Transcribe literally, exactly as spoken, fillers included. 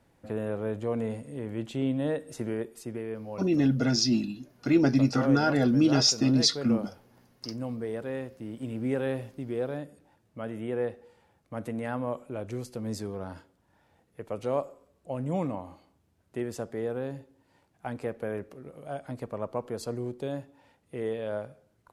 Nelle regioni vicine si beve, si beve molto. Nel Brasile, prima di ritornare al Minas Tennis Club. Di non bere, di inibire di bere, ma di dire manteniamo la giusta misura. E perciò ognuno deve sapere, anche per, il, anche per la propria salute, e,